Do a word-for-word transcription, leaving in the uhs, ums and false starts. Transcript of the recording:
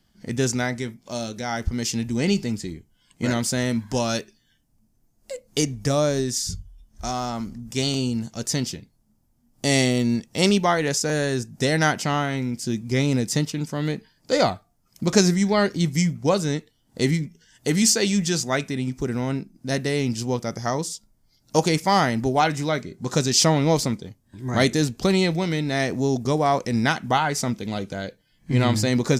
It does not give a guy permission to do anything to you. You right. know what I'm saying? But it does um, gain attention. And anybody that says they're not trying to gain attention from it, they are. Because if you weren't, if you wasn't, if you if you say you just liked it and you put it on that day and just walked out the house, okay, fine. But why did you like it? Because it's showing off something, right? right? There's plenty of women that will go out and not buy something like that. You know mm-hmm. what I'm saying? Because